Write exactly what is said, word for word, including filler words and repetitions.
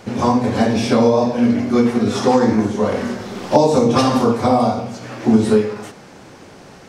Punk and had to show up, and it would be good for the story he was writing. Also, Tom Furcade, who was the